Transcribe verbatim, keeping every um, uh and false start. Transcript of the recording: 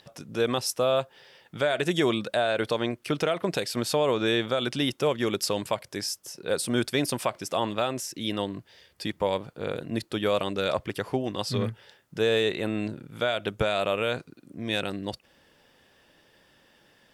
Det mesta värdet i guld är utav en kulturell kontext, som vi sa då. Det är väldigt lite av guldet som faktiskt som utvinns som faktiskt används i någon typ av eh, nyttogörande applikation. Alltså mm. det är en värdebärare mer än något.